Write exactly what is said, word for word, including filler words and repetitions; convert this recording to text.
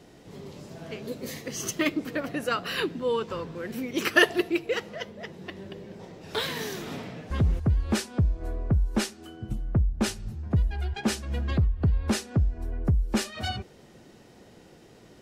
इस टाइम पे फिजा बहुत ऑकवर्ड फील कर रही है।